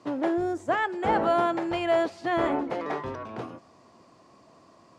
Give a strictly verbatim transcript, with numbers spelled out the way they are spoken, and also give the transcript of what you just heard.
Lose, I never need a shine.